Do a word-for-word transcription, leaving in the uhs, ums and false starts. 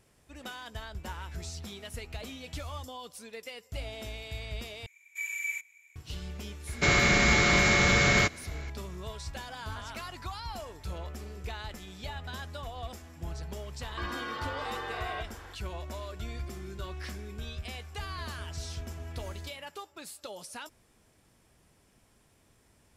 車なんだ不思議な世界へ今日も連れてって秘密外をしたらマジカルゴーとんがり山ともじゃもじゃに越えて恐竜の国へダッシュトリケラトプスとサン